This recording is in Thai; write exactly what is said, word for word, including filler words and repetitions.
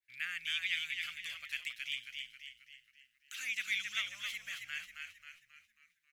หน้านี้ก็ยังทำตัวปกติดีใครจะไปรู้เราว่าคิดแบบนั้น